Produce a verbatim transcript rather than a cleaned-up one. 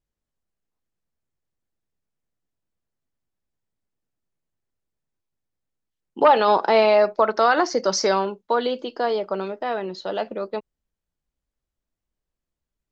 Bueno, eh, por toda la situación política y económica de Venezuela, creo que